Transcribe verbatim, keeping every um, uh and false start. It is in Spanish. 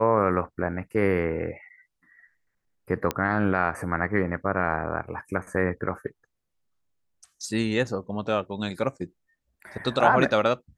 los planes que, que tocan la semana que viene para dar las clases de CrossFit. Sí, eso, ¿cómo te va con el CrossFit? Ese es tu trabajo Ah, me- ahorita, ¿verdad?